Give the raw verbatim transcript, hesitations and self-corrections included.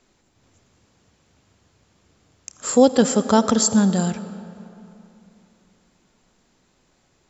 фото фк краснодар